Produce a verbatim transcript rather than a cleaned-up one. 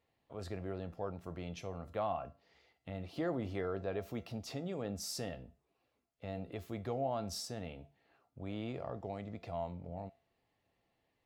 was going to be really important for being children of God. And here we hear that if we continue in sin, and if we go on sinning, we are going to become more